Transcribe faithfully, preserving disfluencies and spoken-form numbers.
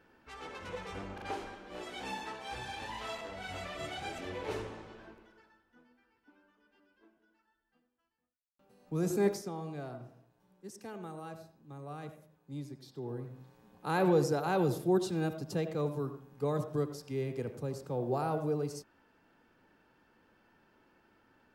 Well, this next song, uh, this is kind of my life, my life music story. I was, uh, I was fortunate enough to take over Garth Brooks' gig at a place called Wild Willie's.